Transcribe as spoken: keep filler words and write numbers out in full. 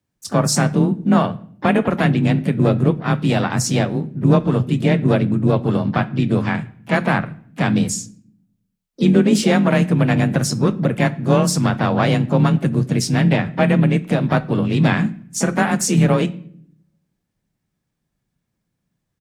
Skor satu nol pada pertandingan kedua grup A Piala Asia U dua puluh tiga dua ribu dua puluh empat di Doha, Qatar, Kamis. Indonesia meraih kemenangan tersebut berkat gol semata wayang Komang Teguh Trisnanda pada menit ke empat puluh lima, serta aksi heroik